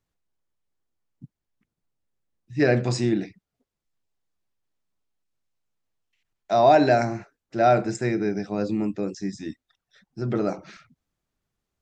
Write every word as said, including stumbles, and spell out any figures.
Sí, era imposible. Ah, hola. Claro, te, te, te jodas un montón, sí, sí. Eso es verdad.